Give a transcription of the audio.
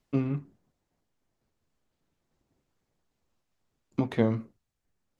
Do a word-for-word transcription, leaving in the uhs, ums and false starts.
Mhm. Okay.